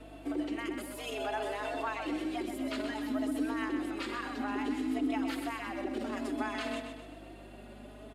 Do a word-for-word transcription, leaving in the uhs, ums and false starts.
For the night to see, but I'm not white. Yesterday left with a smile, cause I'm hot, right? Think outside of the box, right?